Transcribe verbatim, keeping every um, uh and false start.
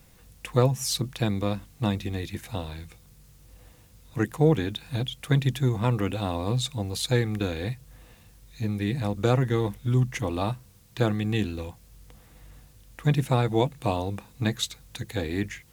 twelfth September nineteen eighty-five. Recorded at twenty-two hundred hours on the same day in the Albergo Lucciola, Terminillo. twenty-five watt bulb next to cage,